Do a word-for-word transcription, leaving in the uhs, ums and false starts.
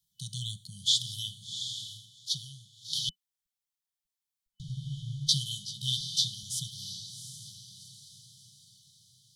de努力をしてもらう。そのチャレンジに自分責任